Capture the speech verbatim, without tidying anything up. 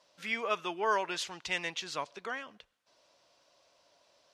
view of the world is from ten inches off the ground.